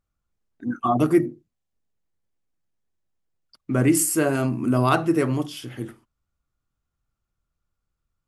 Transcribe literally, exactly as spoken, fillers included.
اعتقد باريس آه، لو عدت هيبقى ماتش حلو.